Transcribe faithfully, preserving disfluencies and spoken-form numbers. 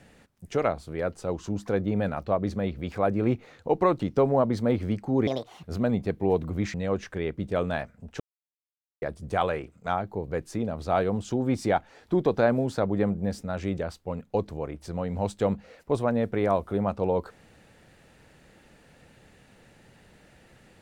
Čoraz viac sa už sústredíme na to, aby sme ich vychladili, oproti tomu, aby sme ich vykúrili. Zmeny teplôt k vyššie neodškriepiteľné. Čo ďalej a ako veci navzájom súvisia. Túto tému sa budem dnes snažiť aspoň otvoriť s mojím hosťom. Pozvanie prijal klimatológ